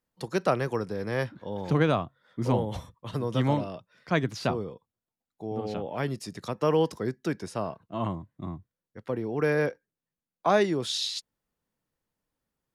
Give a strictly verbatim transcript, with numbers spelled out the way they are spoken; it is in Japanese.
解けたねこれでね。うん。解けた。嘘。うん。あのだ疑問から解決した。そうよ。どうした？こう愛について語ろうとか言っといてさ、うんうん。やっぱり俺愛をし